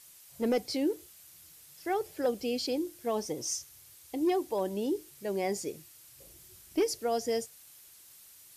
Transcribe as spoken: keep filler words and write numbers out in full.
Number two, throat flotation process. အမြုပ်ပေါ်နီးလုပ်ငန်းစဉ်. This process